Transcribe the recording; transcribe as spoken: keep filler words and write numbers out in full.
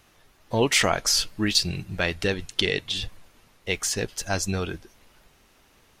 All tracks written by David Gedge, except as noted.